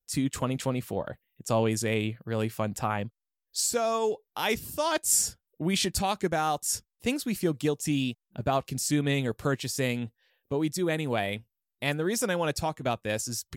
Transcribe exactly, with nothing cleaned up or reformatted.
to twenty twenty-four. It's always a really fun time. So I thought we should talk about things we feel guilty about consuming or purchasing, but we do anyway. And the reason I want to talk about this is